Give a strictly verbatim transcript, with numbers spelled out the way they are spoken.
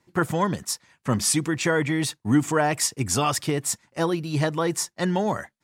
Performance, from superchargers, roof racks, exhaust kits, L E D headlights, and more.